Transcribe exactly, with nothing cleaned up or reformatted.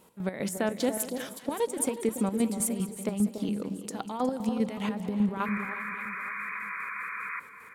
So just wanted to take this moment to say thank you to all of you that have been rocking